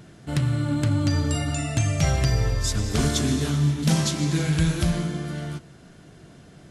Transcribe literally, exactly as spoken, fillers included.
像我这样年轻的人，